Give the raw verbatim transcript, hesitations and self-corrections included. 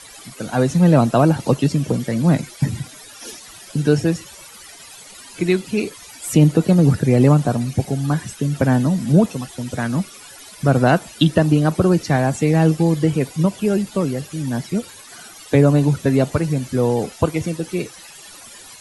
A veces me levantaba a las ocho y cincuenta y nueve. Entonces, creo que siento que me gustaría levantarme un poco más temprano, mucho más temprano, ¿verdad? Y también aprovechar a hacer algo de ejercicio. No quiero ir todavía al gimnasio, pero me gustaría, por ejemplo, porque siento que